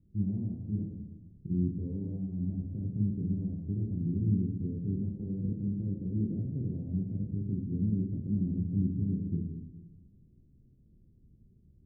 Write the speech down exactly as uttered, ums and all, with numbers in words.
No, basura. Y todo va, va a estar como lleno de basura también y usted pues va a poder de pronto habitar el lugar, pero va a notar que se llena y está como en malas condiciones, que